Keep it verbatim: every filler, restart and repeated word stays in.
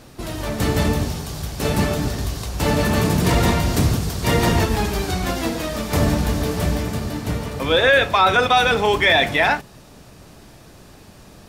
अबे पागल पागल हो गया क्या?